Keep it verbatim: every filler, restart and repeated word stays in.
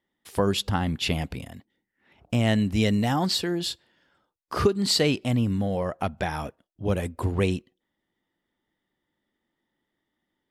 first-time champion. And the announcers couldn't say any more about what a great